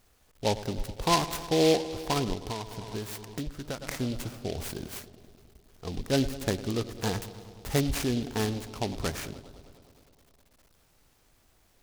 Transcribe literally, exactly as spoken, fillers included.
Welcome to part four, the final part of this introduction to forces. And we're going to take a look at tension and compression.